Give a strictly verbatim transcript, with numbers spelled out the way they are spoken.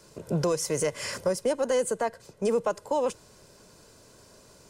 досведзе. Вось мне падаецца так невыпадкова,